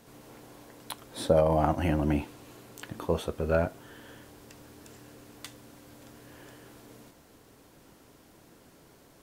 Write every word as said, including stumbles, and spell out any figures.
So uh, here, let me get a close up of that.